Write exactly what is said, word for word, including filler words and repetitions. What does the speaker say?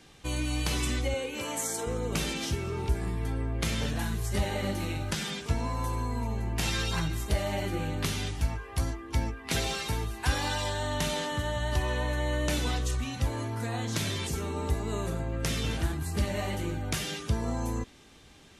Today is so unsure, but I'm steady. Ooh, I'm steady. I watch people crash and soar, but I'm steady. Ooh.